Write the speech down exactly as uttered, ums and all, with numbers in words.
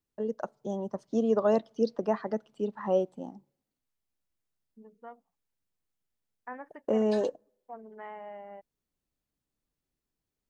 خلت أف- يعني تفكيري يتغير كتير تجاه حاجات كتير في حياتي يعني. بالظبط. انا نفس الكلام. آه، كان